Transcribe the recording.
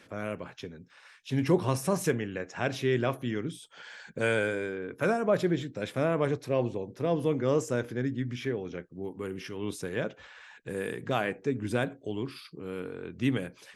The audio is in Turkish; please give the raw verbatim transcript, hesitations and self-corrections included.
Fenerbahçe'nin. Şimdi çok hassas ya millet. Her şeye laf yiyoruz. Ee, Fenerbahçe Beşiktaş, Fenerbahçe Trabzon, Trabzon Galatasaray finali gibi bir şey olacak bu böyle bir şey olursa eğer. E, gayet de güzel olur, e, değil mi?